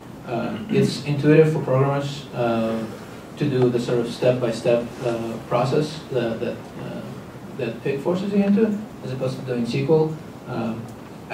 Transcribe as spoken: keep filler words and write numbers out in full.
uh, it's intuitive for programmers uh, to do the sort of step-by-step uh, process that that, uh, that Pig forces you into, as opposed to doing S Q L. Um,